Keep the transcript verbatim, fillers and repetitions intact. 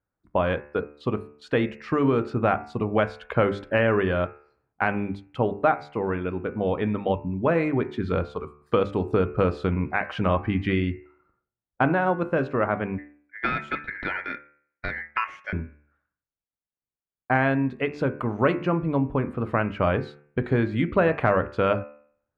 by it that sort of stayed truer to that sort of West Coast area and told that story a little bit more in the modern way, which is a sort of first or third person action R P G. And now Bethesda are having and it's a great jumping on point for the franchise because you play a character